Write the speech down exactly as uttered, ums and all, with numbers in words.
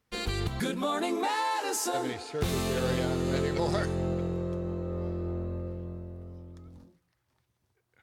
Good morning, Madison. Have any surface area anymore?